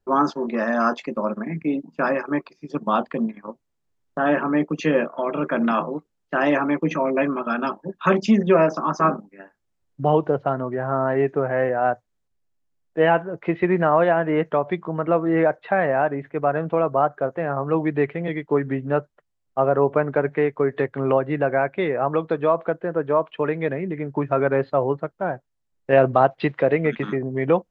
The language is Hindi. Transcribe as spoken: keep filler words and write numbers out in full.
एडवांस हो गया है आज के दौर में कि चाहे हमें किसी से बात करनी हो, चाहे हमें कुछ ऑर्डर करना हो, चाहे हमें कुछ ऑनलाइन मंगाना हो, हर चीज़ जो है आसान हो गया है। बहुत आसान हो गया, हाँ ये तो है यार। तो यार किसी दिन आओ यार, ये टॉपिक को मतलब ये अच्छा है यार, इसके बारे में थोड़ा बात करते हैं। हम लोग भी देखेंगे कि कोई बिजनेस अगर ओपन करके कोई टेक्नोलॉजी लगा के, हम लोग तो जॉब करते हैं तो जॉब छोड़ेंगे नहीं, लेकिन कुछ अगर ऐसा हो सकता है तो यार बातचीत करेंगे, किसी दिन मिलो।